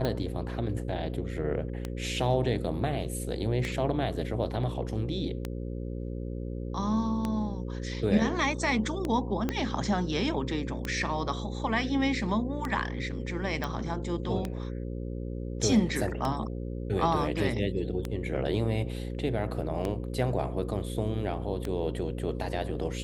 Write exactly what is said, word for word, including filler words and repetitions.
的地方，他们在就是烧这个麦子，因为烧了麦子之后，他们好种地。哦，对。原来在中国国内好像也有这种烧的，后后来因为什么污染什么之类的，好像就都禁对，止在了。对啊，对，这对。些就都禁止了，因为这边儿可能监管会更松，然后就就就大家就都